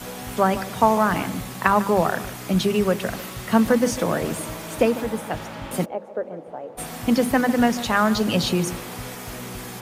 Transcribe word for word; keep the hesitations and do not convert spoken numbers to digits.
like Paul Ryan, Al Gore, and Judy Woodruff, come for the stories, stay for the substance and expert insights into some of the most challenging issues